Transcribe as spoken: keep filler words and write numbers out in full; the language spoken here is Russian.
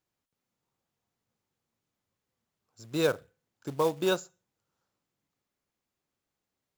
сбер ты балбес